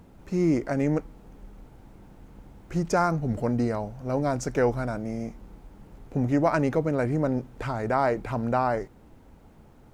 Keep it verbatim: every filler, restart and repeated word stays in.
พี่อันนี้พี่จ้างผมคนเดียวแล้วงานสเกลขนาดนี้ผมคิดว่าอันนี้ก็เป็นอะไรที่มันถ่ายได้ทำได้